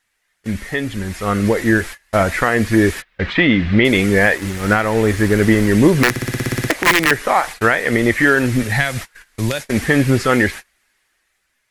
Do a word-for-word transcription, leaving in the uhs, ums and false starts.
impingements on what you're uh, trying to achieve, meaning that, you know, not only is it going to be in your movement, but in your thoughts, right? I mean, if you have less impingements on your